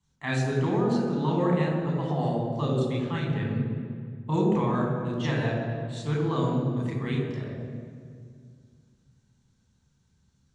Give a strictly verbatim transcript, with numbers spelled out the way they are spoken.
As the doors at the lower end of the hall closed behind him, O Tar the Jeddak stood alone with the great dead.